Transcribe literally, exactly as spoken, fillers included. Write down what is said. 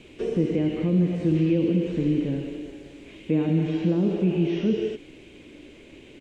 der komme zu mir und trinke. Wer an mich glaubt, wie die Schrift